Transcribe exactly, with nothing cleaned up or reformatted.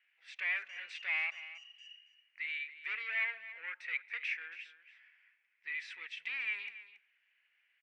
start and stop the video or take pictures. The switch D